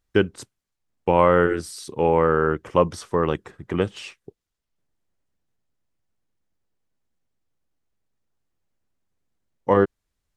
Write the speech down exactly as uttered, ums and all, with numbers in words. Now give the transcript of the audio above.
good bars or clubs for like glitch? Or